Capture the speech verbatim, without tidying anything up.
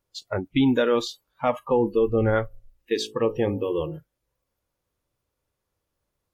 and Pindaros have called Dodona Thesprotian Dodona.